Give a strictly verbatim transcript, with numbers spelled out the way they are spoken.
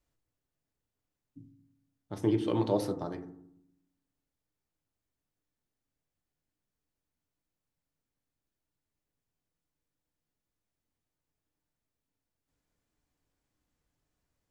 بس نجيب سؤال متوسط بعد كده.